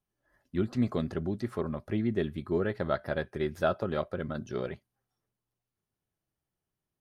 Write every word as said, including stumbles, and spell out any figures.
Gli ultimi contributi furono privi del vigore che aveva caratterizzato le opere maggiori.